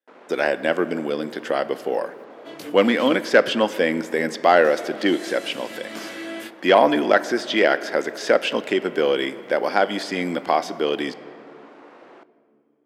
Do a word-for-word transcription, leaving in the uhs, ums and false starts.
that I had never been willing to try before. When we own exceptional things, they inspire us to do exceptional things. The all-new Lexus G X has exceptional capability that will have you seeing the possibilities